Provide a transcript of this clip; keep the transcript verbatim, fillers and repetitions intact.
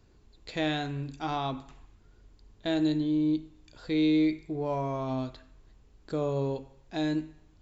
can up, and he would go and